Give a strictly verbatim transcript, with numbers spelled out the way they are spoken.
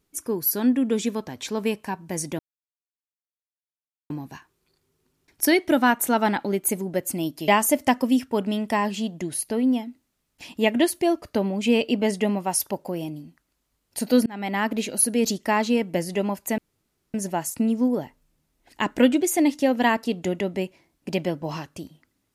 sondu do života člověka bez domova. Co je pro Václava na ulici vůbec nejtěžší? Dá se v takových podmínkách žít důstojně? Jak dospěl k tomu, že je i bez domova spokojený? Co to znamená, když o sobě říká, že je bezdomovcem z vlastní vůle? A proč by se nechtěl vrátit do doby, kdy byl bohatý?